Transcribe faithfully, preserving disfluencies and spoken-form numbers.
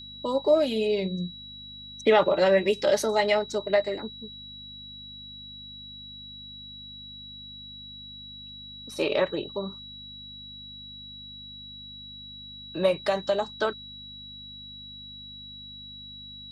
poco y sí me acuerdo haber visto esos bañados en chocolate blanco. Sí, es rico. Me encantan las tortas.